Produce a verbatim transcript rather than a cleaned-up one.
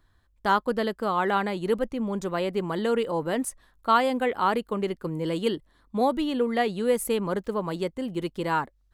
தாக்குதலுக்கு ஆளான இருபத்தி மூன்று வயது மல்லோரி ஓவன்ஸ் காயங்கள் ஆறிக்கொண்டிருக்கும் நிலையில் மோபியிலுள்ள யூஎஸ்ஏ மருத்துவ மையத்தில் இருக்கிறார்.